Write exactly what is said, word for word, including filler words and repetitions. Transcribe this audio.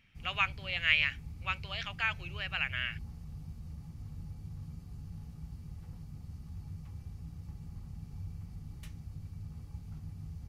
เราวางตัวยังไงอะวางตัวให้เขากล้าคุยด้วยป่ะล่ะนา